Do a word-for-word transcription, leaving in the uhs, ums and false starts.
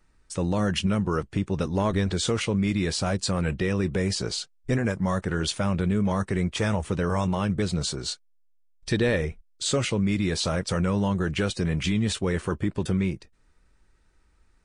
The large number of people that log into social media sites on a daily basis, internet marketers found a new marketing channel for their online businesses. Today, social media sites are no longer just an ingenious way for people to meet.